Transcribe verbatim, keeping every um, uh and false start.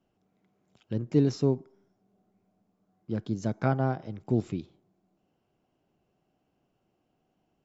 Lentil Soup Yakizakana and Kulfi